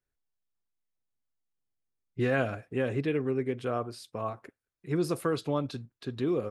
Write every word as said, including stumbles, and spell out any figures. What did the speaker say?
Yeah, yeah, he did a really good job as Spock. He was the first one to to do a